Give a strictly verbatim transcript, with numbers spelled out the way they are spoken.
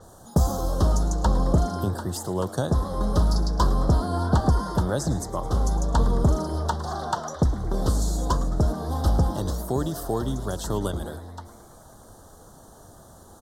Increase the low cut and resonance bump. And a forty forty retro limiter.